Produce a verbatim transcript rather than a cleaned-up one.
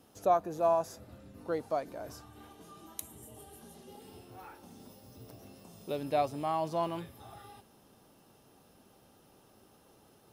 Stock exhaust, great bike, guys. eleven thousand miles on them.